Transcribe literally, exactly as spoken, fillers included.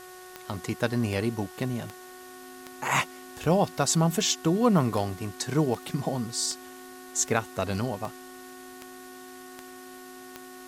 Han tittade ner i boken igen. Äh, prata så man förstår någon gång, din tråkmåns, skrattade Nova.